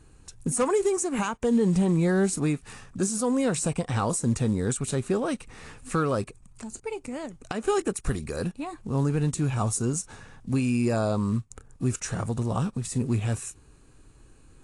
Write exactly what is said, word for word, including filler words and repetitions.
So many things have happened in ten years. We've, this is only our second house in ten years, which I feel like for like, that's pretty good. I feel like that's pretty good. Yeah. We've only been in two houses. We, um, we've traveled a lot. We've seen, we have